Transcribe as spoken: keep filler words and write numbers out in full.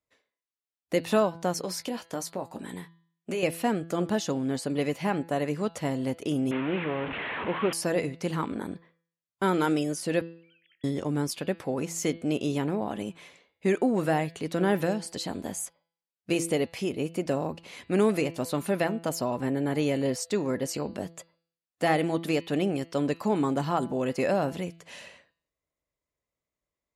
Det pratas och skrattas bakom henne. Det är femton personer som blivit hämtade vid hotellet in i New York och skjutsade ut till hamnen. Anna minns hur det och mönstrade på i Sydney i januari. Hur overkligt och nervöst det kändes. Visst är det pirrigt idag, men hon vet vad som förväntas av henne när det gäller stewardessjobbet. Däremot vet hon inget om det kommande halvåret i övrigt.